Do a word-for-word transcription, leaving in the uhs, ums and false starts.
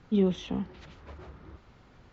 юша